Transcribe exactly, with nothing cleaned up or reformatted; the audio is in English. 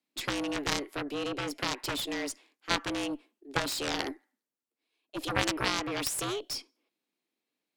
training event for beauty biz practitioners happening this year. If you want to grab your seat,